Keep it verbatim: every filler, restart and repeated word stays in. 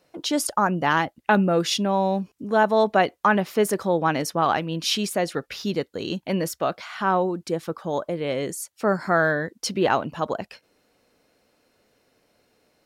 just on that emotional level, but on a physical one as well. I mean, she says repeatedly in this book how difficult it is for her to be out in public.